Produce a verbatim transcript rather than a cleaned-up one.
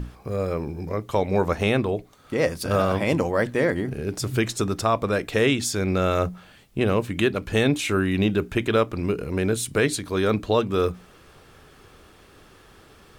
um, I'd call it more of a handle. Yeah, it's a um, handle right there. You're... It's affixed to the top of that case, and uh, you know, if you get in a pinch or you need to pick it up and move, I mean, it's basically unplug the